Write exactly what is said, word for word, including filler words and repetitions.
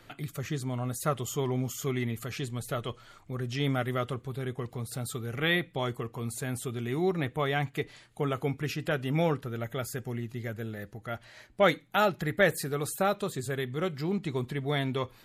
Il fascismo non è stato solo Mussolini, il fascismo è stato un regime arrivato al potere col consenso del re, poi col consenso delle urne, poi anche con la complicità di molta della classe politica dell'epoca. Poi altri pezzi dello Stato si sarebbero aggiunti contribuendo